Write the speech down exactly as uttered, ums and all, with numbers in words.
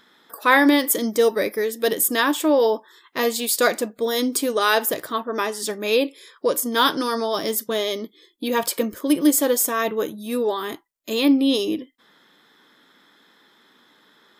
requirements and deal breakers, but it's natural as you start to blend two lives that compromises are made. What's not normal is when you have to completely set aside what you want and need